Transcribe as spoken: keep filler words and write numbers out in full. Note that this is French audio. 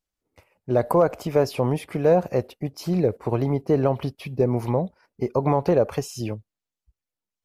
La coactivation musculaire est utile pour limiter l'amplitude des mouvements et augmenter la précision.